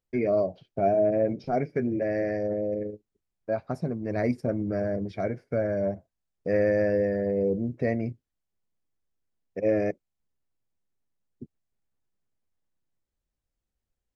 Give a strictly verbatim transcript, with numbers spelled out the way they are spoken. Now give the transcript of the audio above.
هي اه فمش عارف ال آه، حسن بن الهيثم، آه، مش عارف، آه، آه، مين تاني؟ آه،